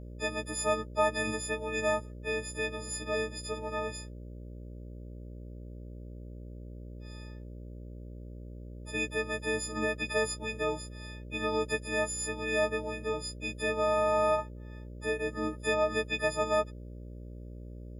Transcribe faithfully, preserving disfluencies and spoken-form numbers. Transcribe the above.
Debe de usar el panel de seguridad de este necesidad de visto alguna vez. Si te metes en Epicas Windows y luego tecleas seguridad de Windows y te va de reboot, te va de Epicas a la